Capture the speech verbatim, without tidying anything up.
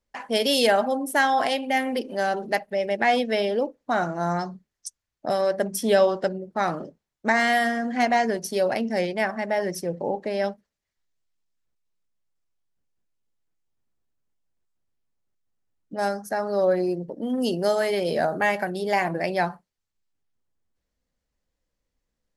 Thế thì ờ, hôm sau em đang định ờ, đặt vé máy bay về lúc khoảng ờ, ờ, tầm chiều, tầm khoảng ba hai ba giờ chiều, anh thấy nào, hai ba giờ chiều có ok không? Vâng, xong rồi cũng nghỉ ngơi để ờ, mai còn đi làm được anh nhỉ?